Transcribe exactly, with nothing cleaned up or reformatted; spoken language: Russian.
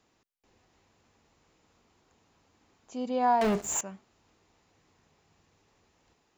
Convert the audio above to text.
теряется